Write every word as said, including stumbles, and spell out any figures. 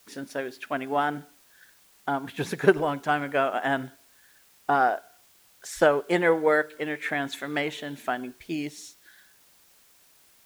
since I was twenty-one, um, which was a good long time ago. And uh, so inner work, inner transformation, finding peace,